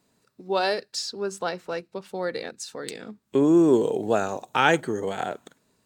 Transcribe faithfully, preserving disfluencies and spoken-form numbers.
What was life like before dance for you? Ooh, well, I grew up